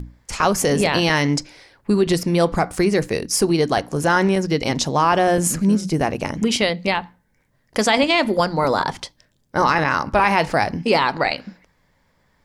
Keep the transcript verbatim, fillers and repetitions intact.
houses yeah. and we would just meal prep freezer foods. So we did like lasagnas, we did enchiladas. Mm-hmm. We need to do that again. We should, yeah. Because I think I have one more left. Oh, I'm out. But I had Fred. Yeah, right.